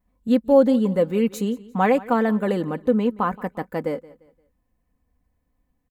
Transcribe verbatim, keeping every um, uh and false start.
இப்போது இந்த வீழ்ச்சி மழைக்காலங்களில் மட்டுமே பார்க்கத்தக்கது.